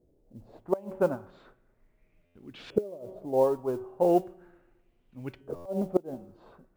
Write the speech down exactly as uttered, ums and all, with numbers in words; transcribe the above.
and strengthen us. It would fill us, Lord, with hope and with confidence